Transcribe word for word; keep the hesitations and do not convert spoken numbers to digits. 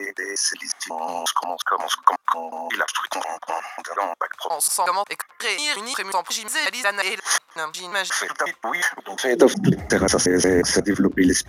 c'est l'histoire commence commence comment il a tout comprendre dans pas de ensemble comment écrire une prémisse en préciser Alice et j'imagine oui donc c'est ça c'est ça développer l'esprit